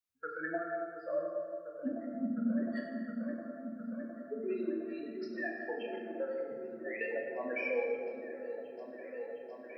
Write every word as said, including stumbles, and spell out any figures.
On the shoulder, on the shoulder, on the shoulder, on the shoulder.